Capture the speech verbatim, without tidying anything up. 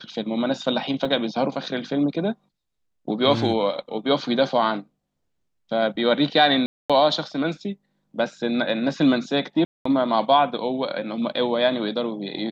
في الفيلم. هم ناس فلاحين فجأة بيظهروا في آخر الفيلم كده، امم وبيقفوا وبيقفوا يدافعوا عنه. فبيوريك يعني ان هو اه شخص منسي، بس الن- الناس المنسية كتير هم مع بعض قوة، ان هم قوة يعني، ويقدروا ي-